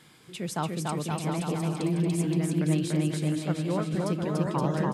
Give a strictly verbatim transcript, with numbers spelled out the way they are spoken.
yourself into yourself and receive information from your particular caller.